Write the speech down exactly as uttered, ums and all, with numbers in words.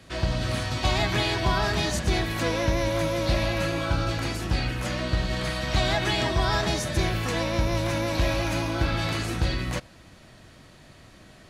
Everyone is different. Everyone is different.